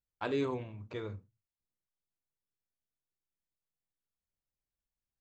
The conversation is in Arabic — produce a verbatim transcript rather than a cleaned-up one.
عليهم كده.